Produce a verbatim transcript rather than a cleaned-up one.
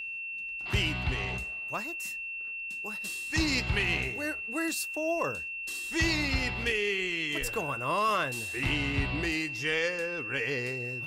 Feed me. What? What? Feed me. Where? Where's four? Feed me. What's going on? Feed me, Jared.